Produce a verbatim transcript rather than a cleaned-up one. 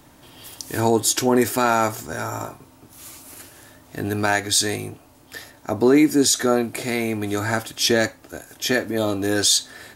It holds twenty-five uh, in the magazine. I believe this gun came, and you'll have to check check me on this.